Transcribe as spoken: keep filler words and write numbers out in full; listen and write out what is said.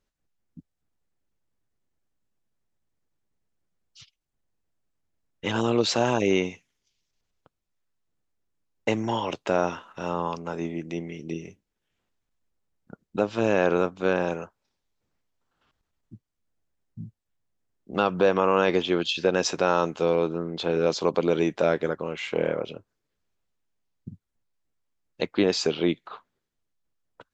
Eh, ma non lo sai, è morta la nonna di, di, di- Davvero, davvero. Vabbè, ma non è che ci, ci tenesse tanto, cioè, era solo per l'eredità che la conosceva, cioè. E quindi essere ricco.